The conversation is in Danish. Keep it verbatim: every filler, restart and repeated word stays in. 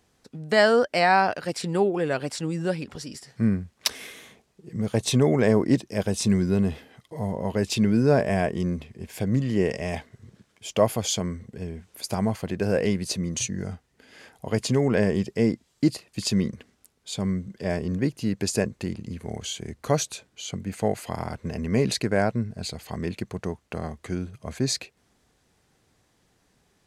Hvad er retinol eller retinoider helt præcist? Hmm. Retinol er jo et af retinoiderne, og, og retinoider er en familie af stoffer, som øh, stammer fra det, der hedder A-vitaminsyre. Og retinol er et A et vitamin, som er en vigtig bestanddel i vores øh, kost, som vi får fra den animalske verden, altså fra mælkeprodukter, kød og fisk.